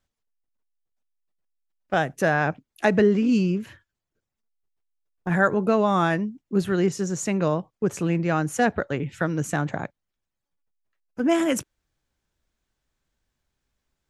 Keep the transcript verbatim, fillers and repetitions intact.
But uh, I believe My Heart Will Go On was released as a single with Celine Dion separately from the soundtrack. But man, it's